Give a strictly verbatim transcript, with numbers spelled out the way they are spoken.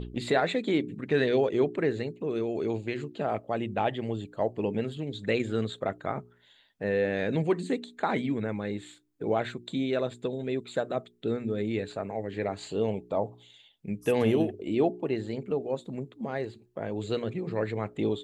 E você acha que, porque eu, eu por exemplo, eu, eu vejo que a qualidade musical, pelo menos de uns dez anos pra cá, é, não vou dizer que caiu, né? Mas eu acho que elas estão meio que se adaptando aí, essa nova geração e tal. Então, eu, Sim. eu, por exemplo, eu gosto muito mais, ah, usando aqui o Jorge Mateus.